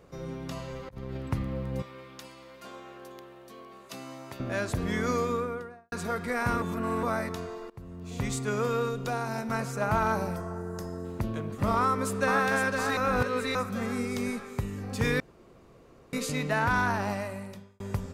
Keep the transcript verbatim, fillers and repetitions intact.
As pure as her gown of white, she stood by my side and promised that she would love me till she died.